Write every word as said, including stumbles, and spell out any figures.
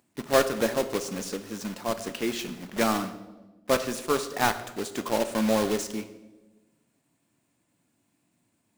The part of the helplessness of his intoxication had gone, but his first act was to call for more whiskey.